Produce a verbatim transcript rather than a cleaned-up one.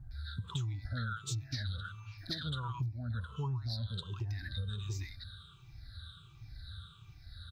between parents and children, children are often born with horizontal identity.